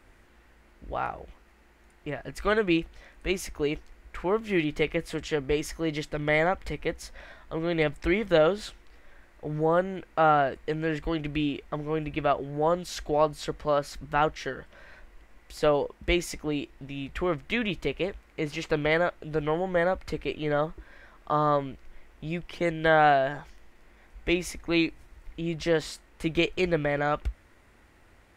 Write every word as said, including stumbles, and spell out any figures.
Wow. Yeah, it's going to be basically Tour of Duty tickets, which are basically just the man-up tickets. I'm going to have three of those. One, uh, and there's going to be, I'm going to give out one Squad Surplus voucher. So, basically, the Tour of Duty ticket is just a man-up, the normal man-up ticket, you know. Um, you can, uh, basically, you just, to get into man-up,